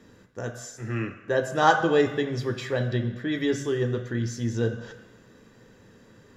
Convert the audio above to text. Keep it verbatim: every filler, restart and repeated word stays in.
That's mm-hmm. that's not the way things were trending previously in the preseason.